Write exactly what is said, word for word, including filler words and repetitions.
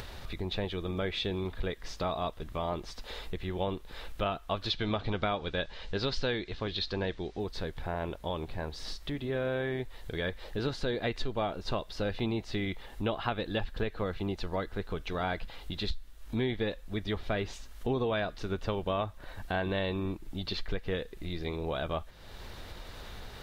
You can change all the motion, click start up advanced if you want, but I've just been mucking about with it. There's also, if I just enable auto pan on Cam Studio, there we go, there's also a toolbar at the top, so if you need to not have it left click, or if you need to right click or drag, you just move it with your face all the way up to the toolbar and then you just click it using whatever.